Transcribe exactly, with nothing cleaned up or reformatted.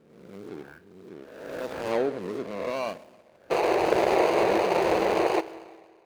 เขาผมรู้สึกว่า